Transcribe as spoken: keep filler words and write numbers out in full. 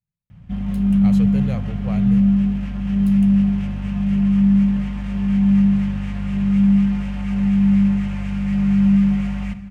Àsọtẹ́lẹ̀ àkókò alẹ́.